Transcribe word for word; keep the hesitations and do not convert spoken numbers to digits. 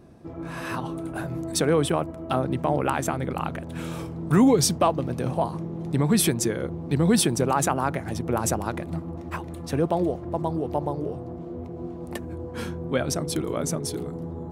好，嗯，小六，我需要呃，你帮我拉一下那个拉杆。如果是爸爸们的话，你们会选择你们会选择拉下拉杆还是不拉下拉杆呢？好，小六帮我，帮帮我，帮帮我。我要上去了，我要上去了。